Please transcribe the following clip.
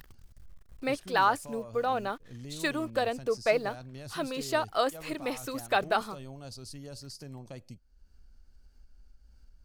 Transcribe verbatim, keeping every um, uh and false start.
ਮੈਂ ਕਲਾਸ ਨੂੰ ਪੜ੍ਹਾਉਣਾ ਸ਼ੁਰੂ ਕਰਨ ਤੋਂ ਪਹਿਲਾਂ ਹਮੇਸ਼ਾ ਅਸਥਿਰ ਮਹਿਸੂਸ ਕਰਦਾ ਹਾਂ।